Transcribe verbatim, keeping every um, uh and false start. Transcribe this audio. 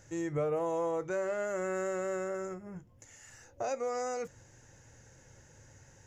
ای برادر ابوالفضل